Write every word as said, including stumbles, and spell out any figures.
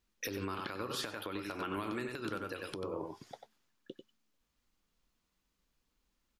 El marcador se actualiza manualmente durante el juego.